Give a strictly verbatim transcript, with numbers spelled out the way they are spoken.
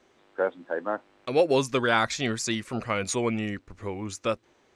present time. And what was the reaction you received from council when you proposed that